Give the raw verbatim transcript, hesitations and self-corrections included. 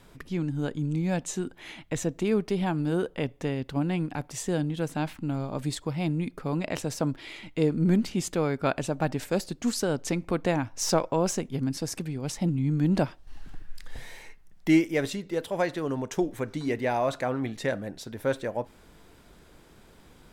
begivenheder i nyere tid. Altså det er jo det her med, at øh, dronningen abdicerede nytårsaften, og, og vi skulle have en ny konge. Altså som øh, mønthistoriker, altså var det første, du sad og tænkte på der, så også, jamen så skal vi jo også have nye mønter. Det, jeg vil sige, jeg tror faktisk, det var nummer to, fordi at jeg er også gammel militærmand, så det første, jeg råbte